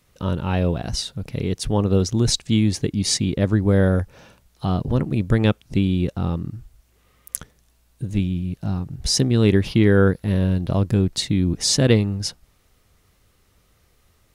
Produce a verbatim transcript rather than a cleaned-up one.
on iOS. Okay, it's one of those list views that you see everywhere. Uh, why don't we bring up the um, the um, simulator here, and I'll go to Settings.